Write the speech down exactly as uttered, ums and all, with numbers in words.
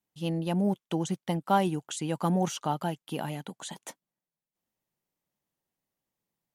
ja muuttuu sitten kaiuksi, joka murskaa kaikki ajatukset.